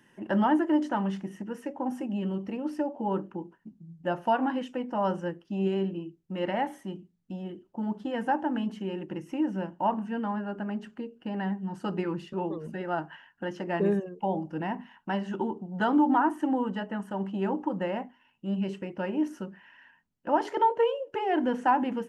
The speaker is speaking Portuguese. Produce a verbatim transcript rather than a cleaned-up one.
Nós acreditamos que se você conseguir nutrir o seu corpo da forma respeitosa que ele merece e com o que exatamente ele precisa, óbvio, não exatamente porque, né, não sou Deus, ou Uhum. sei lá, para chegar nesse Uhum. ponto, né? Mas o- dando o máximo de atenção que eu puder em respeito a isso, eu acho que não tem perda, sabe? Você